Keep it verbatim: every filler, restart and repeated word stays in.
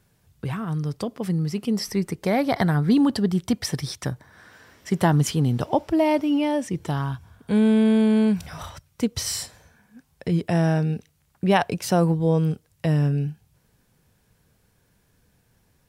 ja, aan de top of in de muziekindustrie te krijgen? En aan wie moeten we die tips richten? Zit dat misschien in de opleidingen? Zit dat... Mm, oh, tips... Um, ja, ik zou gewoon... Um,